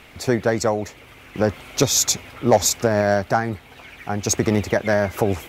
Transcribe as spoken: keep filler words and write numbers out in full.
two days old. They've just lost their down and just beginning to get their full